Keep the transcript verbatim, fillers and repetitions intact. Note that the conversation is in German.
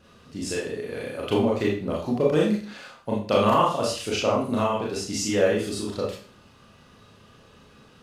diese Atomraketen nach Kuba bringt. Und danach, als ich verstanden habe, dass die C I A versucht hat,